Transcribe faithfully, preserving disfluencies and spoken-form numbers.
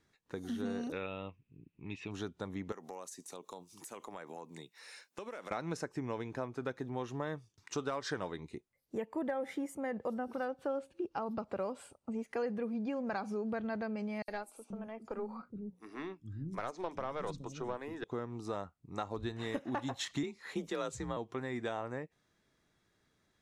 Takže mm-hmm. uh, myslím, že ten výber bol asi celkom, celkom aj vhodný. Dobre, vráťme sa k tým novinkám, teda keď môžeme. Čo ďalšie novinky? Jako další jsme od nakladatelství Albatros získali druhý díl Mrazu Bernarda Miniera, co se jmenuje Kruh. Mm-hmm. Mraz mám práve rozpočúvaný. Ďakujem za nahodenie udičky. Chytila si ma úplne ideálne.